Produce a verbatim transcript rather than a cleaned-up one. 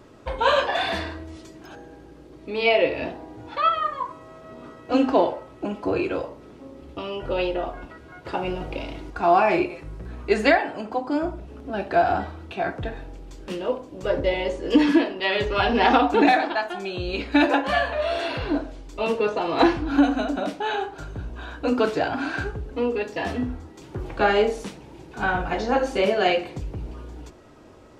見える？うんこ。うんこ色。うんこ色。髪の毛。かわいい。Is there an Unko-kun? Like a character? Nope, but there's there's one now. There, that's me. Unko-sama. Unko-chan. Unko-chan. Guys, um, I just have to say, like,